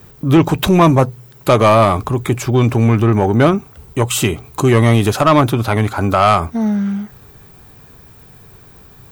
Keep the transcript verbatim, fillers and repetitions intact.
늘 고통만 받다가 그렇게 죽은 동물들을 먹으면 역시 그 영향이 이제 사람한테도 당연히 간다. 음.